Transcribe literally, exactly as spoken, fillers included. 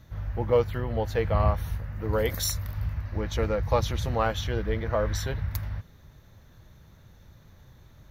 we'll go through and we'll take off the rakes, which are the clusters from last year that didn't get harvested.